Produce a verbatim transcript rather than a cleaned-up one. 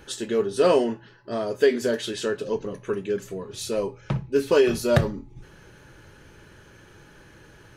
to go to zone, uh, things actually start to open up pretty good for us. So this play is um,